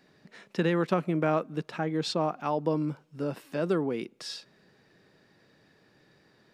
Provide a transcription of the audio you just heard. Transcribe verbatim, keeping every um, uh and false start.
Today we're talking about the Tiger Saw album, The Featherweight.